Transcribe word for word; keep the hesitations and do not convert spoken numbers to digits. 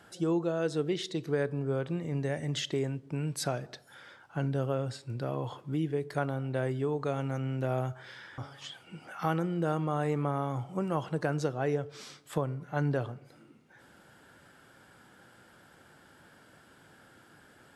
Yoga so wichtig werden würden in der entstehenden Zeit. Andere sind auch Vivekananda, Yogananda, Ananda Mahima und noch eine ganze Reihe von anderen.